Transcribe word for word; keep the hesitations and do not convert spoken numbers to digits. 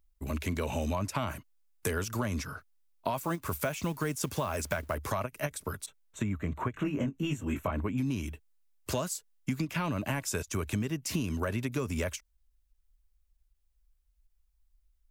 everyone can go home on time. There's Grainger, offering professional-grade supplies backed by product experts so you can quickly and easily find what you need. Plus, you can count on access to a committed team ready to go the extra